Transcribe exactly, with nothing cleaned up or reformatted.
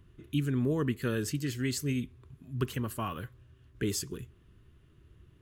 even more because he just recently became a father, basically.